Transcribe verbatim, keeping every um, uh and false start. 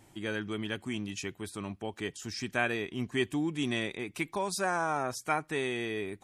del duemilaquindici e questo non può che suscitare inquietudine. Che cosa state